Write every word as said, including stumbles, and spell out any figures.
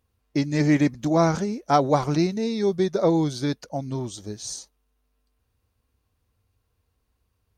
E nevelebdoare ha warlene eo bet aozet an nozvezh.